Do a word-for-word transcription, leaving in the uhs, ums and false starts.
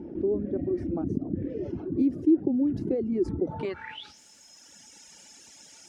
torno de aproximação. E fico muito feliz porque